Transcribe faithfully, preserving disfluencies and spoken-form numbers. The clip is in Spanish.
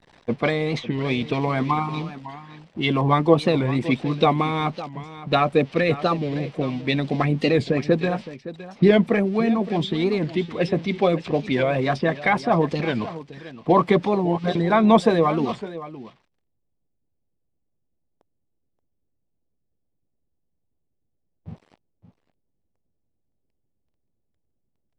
de precio y todo lo demás, y los bancos se les dificulta más darte préstamos, con, vienen con más intereses, etcétera. Siempre es bueno conseguir el tipo, ese tipo de propiedades, ya sea casas o terrenos, porque por lo general no se devalúa.